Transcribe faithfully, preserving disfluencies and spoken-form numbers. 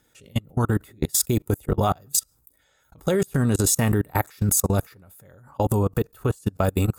in order to escape with your lives. A player's turn is a standard action selection affair, although a bit twisted by the